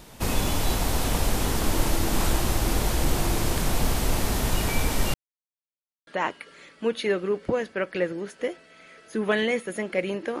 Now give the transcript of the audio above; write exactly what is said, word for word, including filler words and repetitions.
Tag, muy chido grupo, espero que les guste. Súbanle, estás en Carinto.